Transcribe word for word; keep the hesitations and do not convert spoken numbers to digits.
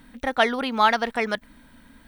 மற்ற கல்லூரி மாணவர்கள் மற்றும்